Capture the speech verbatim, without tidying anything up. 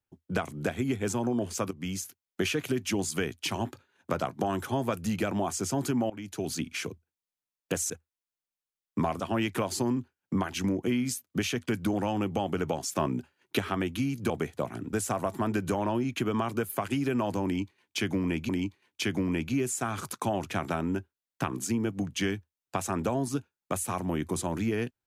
در دهه هزار و نهصد و بیست به شکل جزوه چاپ و در بانک‌ها و دیگر مؤسسات مالی توزیع شد. قصه مردهای کلاسون مجموعه است به شکل دوران بابل باستان که همگی دابه دارند. ثروتمند دانایی که به مرد فقیر نادانی چگونگی چگونگی سخت کار کردن، تنظیم بودجه، پسنداز و سرمایه گذاری